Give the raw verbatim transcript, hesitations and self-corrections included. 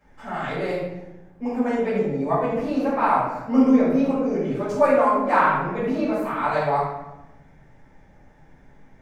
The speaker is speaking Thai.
หายเลยมึงทำไมเป็นอย่างนี้วะเป็นพี่ซะเปล่ามึงดูอย่างพี่คนอื่นดิเขาช่วยน้องทุกอย่างมึงเป็นพี่ภาษาอะไรวะ